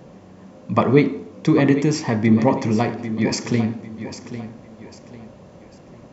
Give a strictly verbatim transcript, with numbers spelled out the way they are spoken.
But wait, two editors have been brought to light, you exclaim.